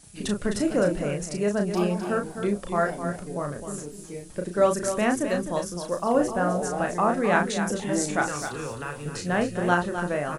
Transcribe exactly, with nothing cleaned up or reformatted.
He took particular pains to give Undine her due part in the performance, but the girl's expansive impulses were always balanced by odd reactions of mistrust, and tonight the latter prevailed.